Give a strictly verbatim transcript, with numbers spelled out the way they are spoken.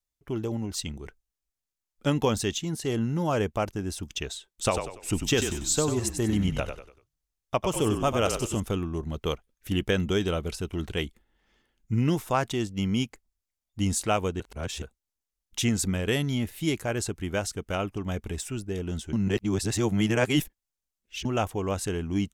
de unul singur. În consecință, el nu are parte de succes. Sau, sau succesul său este limitat. Apostolul Pavel a spus în felul următor, Filipeni doi, de la versetul trei, nu faceți nimic din slavă de trașă, ci în smerenie fiecare să privească pe altul mai presus de el însuși și nu la foloasele lui,